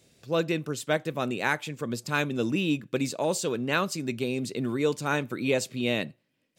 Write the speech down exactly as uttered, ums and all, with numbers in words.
plugged-in perspective on the action from his time in the league, but he's also announcing the games in real time for E S P N.